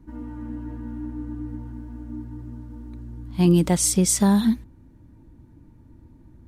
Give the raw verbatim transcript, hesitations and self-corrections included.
Hengitä sisään.